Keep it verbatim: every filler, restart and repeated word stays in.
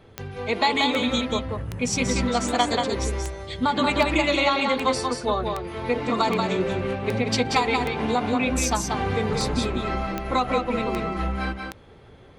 Ebbene io vi dico che siete sulla strada giusta, ma dovete aprire le ali del vostro cuore per trovare Dio e per cercare la purezza dello spirito, proprio come noi.